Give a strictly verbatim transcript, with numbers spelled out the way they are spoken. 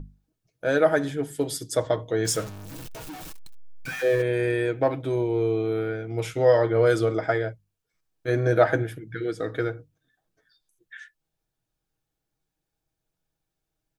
آه، الواحد يشوف فرصة سفر كويسة. آه، برضو آه، مشروع جواز ولا حاجة، لأن الواحد مش متجوز أو كده.